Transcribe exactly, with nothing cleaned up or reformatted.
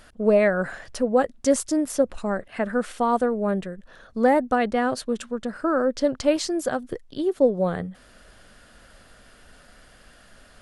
Where, to what distance apart, had her father wandered, led by doubts which were to her temptations of the evil one?